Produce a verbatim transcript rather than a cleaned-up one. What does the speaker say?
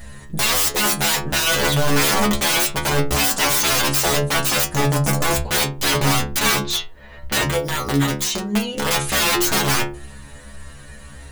This is that man is around us with our pesticides and Francisco the buckwheat did not touch. There did not let our chimney or fan cut up.